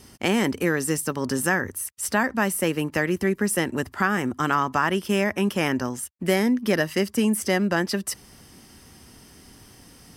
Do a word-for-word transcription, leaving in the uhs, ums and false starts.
and irresistible desserts. Start by saving thirty-three percent with Prime on all body care and candles. Then get a fifteen stem bunch of... T-